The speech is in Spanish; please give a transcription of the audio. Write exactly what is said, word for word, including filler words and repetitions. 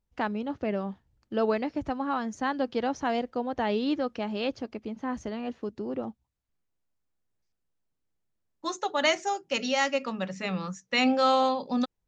caminos, pero lo bueno es que estamos avanzando. Quiero saber cómo te ha ido, qué has hecho, qué piensas hacer en el futuro. Justo por eso quería que conversemos. Tengo unos